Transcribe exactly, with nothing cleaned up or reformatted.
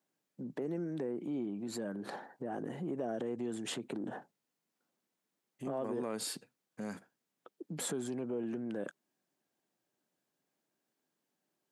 Benim de iyi, güzel. Yani idare ediyoruz bir şekilde. İyi, abi vallahi. Heh. Sözünü böldüm de.